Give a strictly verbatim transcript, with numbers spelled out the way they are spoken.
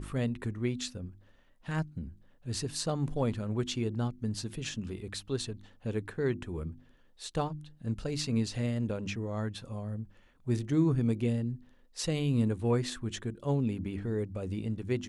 friend could reach them. Hatton, as if some point on which he had not been sufficiently explicit had occurred to him, stopped and, placing his hand on Gerard's arm, withdrew him again, saying in a voice which could only be heard by the individual